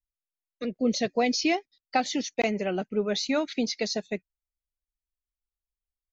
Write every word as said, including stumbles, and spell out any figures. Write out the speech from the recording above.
En conseqüència, cal suspendre l'aprovació fins que s'efectuï.